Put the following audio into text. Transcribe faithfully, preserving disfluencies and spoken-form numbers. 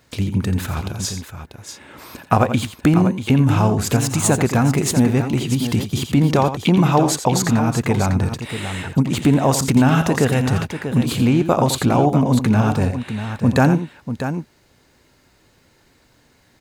liebenden Vaters. Aber ich bin im Haus, dass dieser Gedanke ist mir wirklich wichtig. Ich bin dort im Haus aus Gnade gelandet. Und ich bin aus Gnade gerettet. Und ich lebe aus Glauben und Gnade. Und dann, und dann